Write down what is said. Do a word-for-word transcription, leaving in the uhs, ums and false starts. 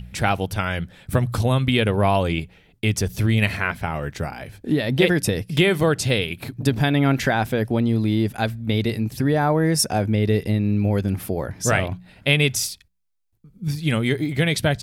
travel time from Columbia to Raleigh, it's a three and a half hour drive. Yeah, give it, or take. Give or take. Depending on traffic, when you leave, I've made it in three hours. I've made it in more than four. So. Right. And it's, you know, you're, you're going to expect